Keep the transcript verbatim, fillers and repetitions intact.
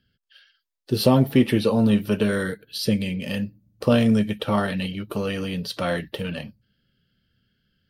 The song features only Vedder singing and playing the guitar in a ukulele-inspired tuning.